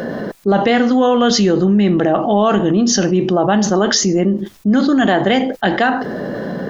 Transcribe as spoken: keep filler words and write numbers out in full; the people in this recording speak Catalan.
La pèrdua o lesió d'un membre o òrgan inservible abans de l'accident no donarà dret a cap